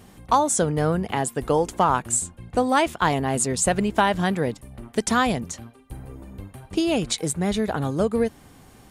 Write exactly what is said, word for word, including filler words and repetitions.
Also known as the Gold Fox, the Life Ionizer seventy-five hundred, the Tiant. pH is measured on a logarithm